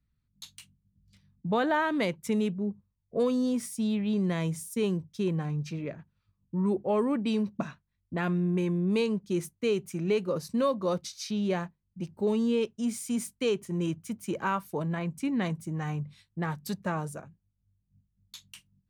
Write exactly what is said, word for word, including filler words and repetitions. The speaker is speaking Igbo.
Bola Ahmed Tinubu, onye isi iri na ise nke Naịjirịa, rụrụ ọrụ dị mkpa na mmemme nke steeti Lagos n'oge ọchịchị ya dịka onye isi steeti n'etiti afọ nineteen ninety-nine na two thousand.